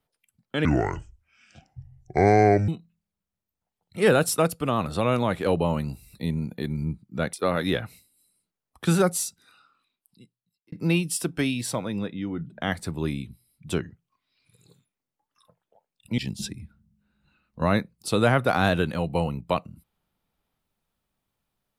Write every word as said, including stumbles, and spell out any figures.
Anyway, um, yeah, that's that's bananas. I don't like elbowing in in that. Uh, yeah, because that's it needs to be something that you would actively do. Agency, right? So they have to add an elbowing button.